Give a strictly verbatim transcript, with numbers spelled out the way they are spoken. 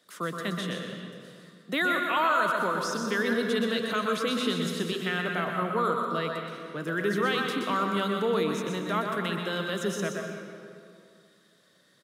for attention. There are, of course, some very legitimate conversations to be had about her work, like whether it is right to arm young boys and indoctrinate them as a separate